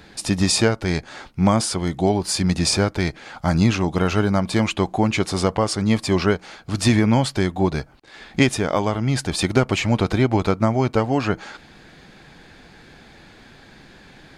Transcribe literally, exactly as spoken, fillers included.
Шестидесятые, массовый голод, семидесятые, они же угрожали нам тем, что кончатся запасы нефти уже в девяностые годы. Эти алармисты всегда почему-то требуют одного и того же.